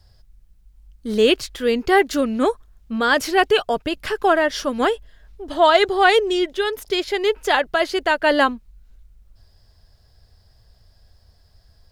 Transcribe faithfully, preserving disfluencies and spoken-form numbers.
Late ট্রেনটার জন্য মাঝরাতে অপেক্ষা করার সময় ভয়ে ভয়ে নির্জন স্টেশনের চারপাশে তাকালাম।